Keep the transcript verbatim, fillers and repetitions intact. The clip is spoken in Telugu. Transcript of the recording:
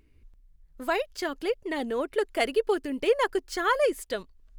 వైట్ చాక్లెట్ నా నోట్లో కరిగిపోతుంటే నాకు చాలా ఇష్టం.